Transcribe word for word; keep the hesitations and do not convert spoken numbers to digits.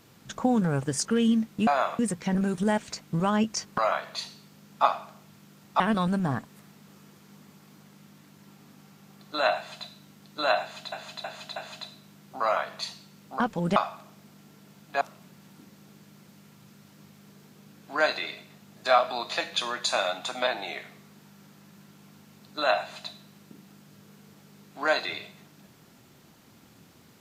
corner of the screen, you down. User can move left, right, right, up, up, and on the map. Left, left, left, left, left, right, up or down. Up, down. Ready. Double click to return to menu. Left. Ready.